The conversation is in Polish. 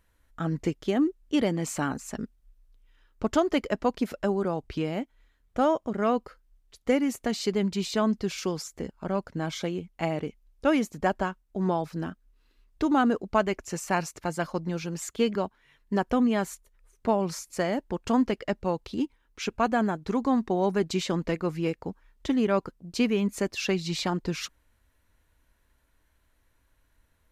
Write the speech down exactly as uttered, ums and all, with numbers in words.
antykiem i renesansem. Początek epoki w Europie to rok czterysta siedemdziesiąty szósty, rok naszej ery. To jest data umowna. Tu mamy upadek Cesarstwa Zachodniorzymskiego, natomiast w Polsce początek epoki przypada na drugą połowę dziesiątego wieku, czyli rok dziewięćset sześćdziesiąty szósty.